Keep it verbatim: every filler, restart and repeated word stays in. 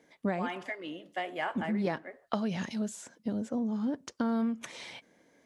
right. wine for me, but yeah, I remember. Yeah. Oh yeah, it was, it was a lot. Um,